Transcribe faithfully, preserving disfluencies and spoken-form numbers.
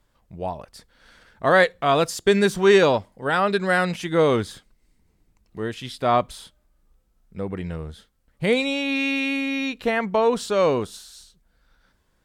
wallet. All right, uh, let's spin this wheel. Round and round she goes. Where she stops, nobody knows. Haney Kambosos.